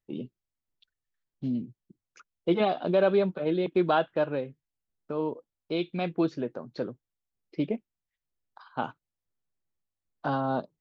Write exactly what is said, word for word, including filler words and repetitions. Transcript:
ये हम्म ठीक है, अगर अभी हम पहेली की बात कर रहे हैं, तो एक मैं पूछ लेता हूँ, चलो। ठीक है। हाँ। आ,